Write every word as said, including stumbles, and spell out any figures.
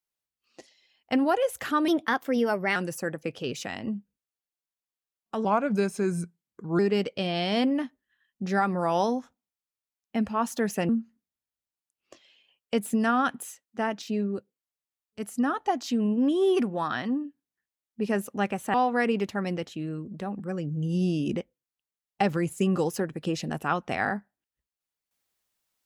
And what is coming up for you around the certification? A lot of this is rooted in, drumroll, imposter syndrome. It's not that you, it's not that you need one, because like I said, I already determined that you don't really need every single certification that's out there.